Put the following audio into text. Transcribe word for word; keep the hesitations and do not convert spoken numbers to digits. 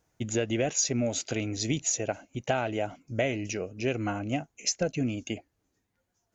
Realizza diverse mostre in Svizzera, Italia, Belgio, Germania e Stati Uniti.